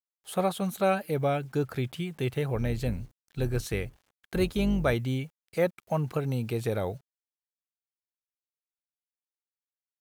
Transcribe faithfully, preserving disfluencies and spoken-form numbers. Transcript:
सरासनस्रा एबा गोख्रैथि दैथायहरनायजों लोगोसे ट्रेकिं बायदि एड-अनफोरनि गेजेराव।